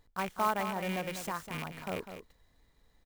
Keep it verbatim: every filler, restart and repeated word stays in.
I thought I had another sack in my coat.